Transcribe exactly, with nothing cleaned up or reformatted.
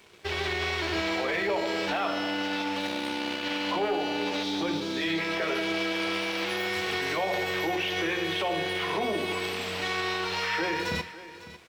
Way off now. Gå, undvikare. Jag hos den som tror. Ske.